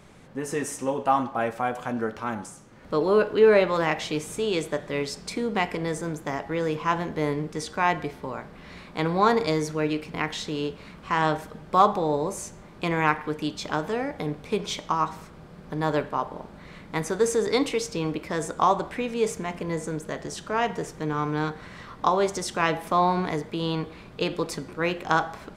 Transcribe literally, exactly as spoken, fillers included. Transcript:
This is slowed down by five hundred times. But what we were able to actually see is that there's two mechanisms that really haven't been described before. And one is where you can actually have bubbles interact with each other and pinch off another bubble. And so this is interesting because all the previous mechanisms that describe this phenomena always describe foam as being able to break up